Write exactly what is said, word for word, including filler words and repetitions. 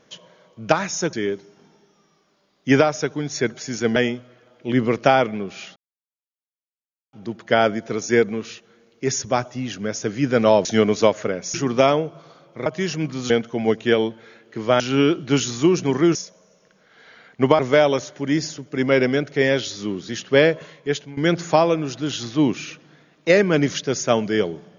dá-se a conhecer, e dá-se a conhecer precisamente libertar-nos do pecado e trazer-nos esse batismo, essa vida nova que o Senhor nos oferece. O Jordão, batismo de gente como aquele que vem de Jesus no rio. No bar revela-se, por isso, primeiramente, quem é Jesus. Isto é, este momento fala-nos de Jesus. É manifestação dele.